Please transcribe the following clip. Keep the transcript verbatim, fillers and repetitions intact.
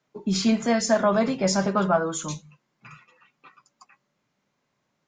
Isiltze ezer hoberik esateko ez baduzu.